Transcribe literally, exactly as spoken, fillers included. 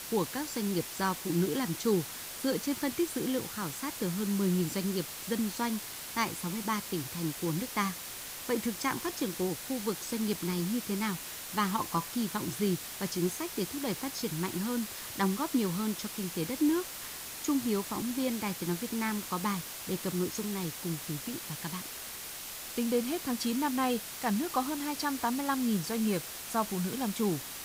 của các doanh nghiệp do phụ nữ làm chủ, dựa trên phân tích dữ liệu khảo sát từ hơn mười nghìn doanh nghiệp dân doanh tại sáu mươi ba tỉnh thành của nước ta. Vậy thực trạng phát triển của khu vực doanh nghiệp này như thế nào và họ có kỳ vọng gì và chính sách để thúc đẩy phát triển mạnh hơn, đóng góp nhiều hơn cho kinh tế đất nước? Trung Hiếu, phóng viên Đài Tiếng nói Việt Nam có bài đề cập nội dung này cùng quý vị và các bạn. Tính đến hết tháng chín năm nay, cả nước có hơn hai trăm tám mươi lăm nghìn doanh nghiệp do phụ nữ làm chủ,